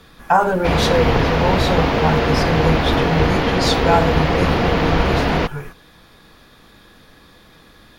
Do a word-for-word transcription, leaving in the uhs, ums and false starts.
Other insiders have also applied this image to religious rather than ethnic minorities groups.